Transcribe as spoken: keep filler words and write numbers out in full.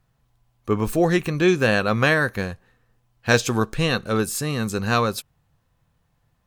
But before he can do that, America has to repent of its sins and how it's